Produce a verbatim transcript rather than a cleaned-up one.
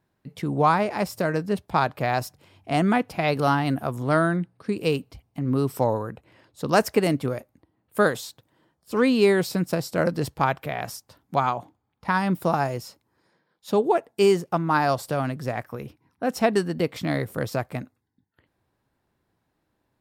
to why I started this podcast and my tagline of learn, create, and move forward. So let's get into it. First, three years since I started this podcast. Wow, time flies. So what is a milestone exactly? Let's head to the dictionary for a second.